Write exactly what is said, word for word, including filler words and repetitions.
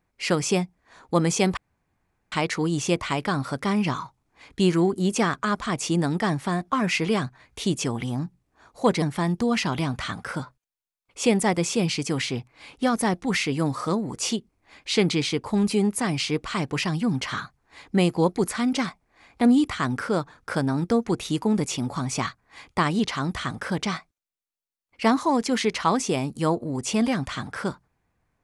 首先，我们先排除一些抬杠和干扰，比如一架阿帕奇能干翻二十辆 T 九十，或者翻多少辆坦克。现在的现实就是要在不使用核武器，甚至是空军暂时派不上用场，美国不参战，M 一坦克可能都不提供的情况下，打一场坦克战。然后就是朝鲜有五千辆坦克，